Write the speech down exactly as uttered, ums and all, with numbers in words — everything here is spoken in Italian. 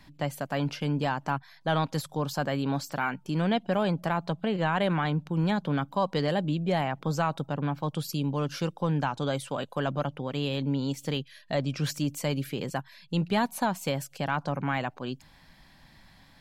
è stata incendiata la notte scorsa dai dimostranti. Non è però entrato a pregare, ma ha impugnato una copia della Bibbia e ha posato per una fotosimbolo circondato dai suoi collaboratori e i ministri eh, di giustizia e difesa. In piazza si è schierata ormai la polizia.